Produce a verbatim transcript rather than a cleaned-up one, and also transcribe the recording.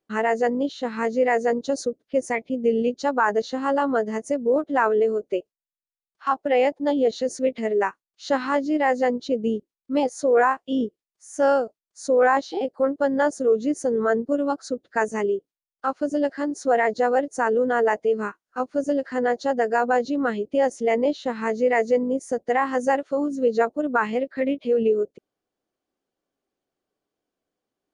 महाराजांनी शहाजीराजांच्या सुटकेसाठी दिल्लीच्या बादशहाला मधाचे बोट लावले होते. हा प्रयत्न यशस्वी ठरला. शहाजीराजांची दि मे सोळा इ स सोळाशे एकोणपन्नास रोजी सन्मानपूर्वक सुटका झाली. अफजलखान स्वराज्यावर चालून आला तेव्हा अफजलखानाच्या दगाबाजी माहिती असल्याने शहाजीराजांनी सतरा हजार फौज विजापूर बाहेर खडी ठेवली होती.